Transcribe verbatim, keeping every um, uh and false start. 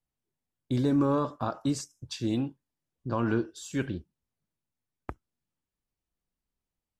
Il est mort à Ist Chin, dans le Surrey.